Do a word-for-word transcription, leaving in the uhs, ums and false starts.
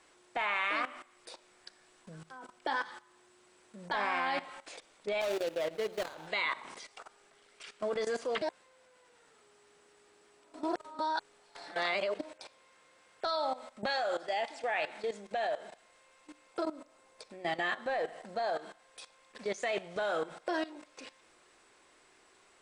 Bat. Bat. Bat. There you go. Good job. Bat. And what is this little? Right. Bow. Bow. That's right. Just bow. Boat. No, not boat. Bow. Just say bow. Boat.